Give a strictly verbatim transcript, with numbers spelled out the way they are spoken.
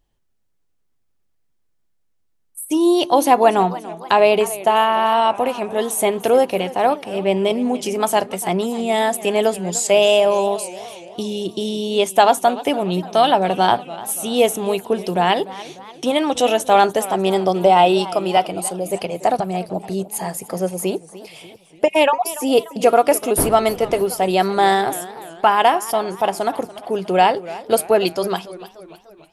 Sí, o sea, bueno, a ver, está, por ejemplo, el centro de Querétaro, que venden muchísimas artesanías, tiene los museos y, y está bastante bonito, la verdad. Sí, es muy cultural. Tienen muchos restaurantes también en donde hay comida que no solo es de Querétaro, también hay como pizzas y cosas así. Pero sí, yo creo que exclusivamente te gustaría más para, son, para zona cult- cultural los pueblitos mágicos.